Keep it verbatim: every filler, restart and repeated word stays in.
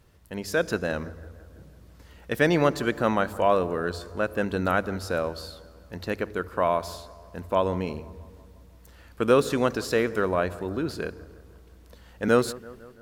And he said to them, "If any want to become my followers, let them deny themselves and take up their cross and follow me. For those who want to save their life will lose it, and those